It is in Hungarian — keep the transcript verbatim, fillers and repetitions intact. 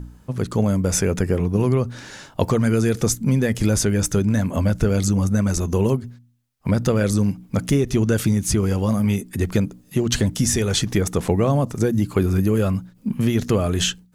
vagy komolyan beszéltek erről a dologról, akkor meg azért azt mindenki leszögezte, hogy nem, a metaverzum az nem ez a dolog. A metaverzumnak két jó definíciója van, ami egyébként jócskán kiszélesíti ezt a fogalmat. Az egyik, hogy az egy olyan virtuális